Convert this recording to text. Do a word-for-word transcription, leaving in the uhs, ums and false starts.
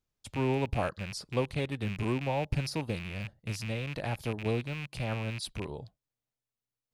Sproul Apartments, located in Broomall, Pennsylvania, is named after William Cameron Sproul.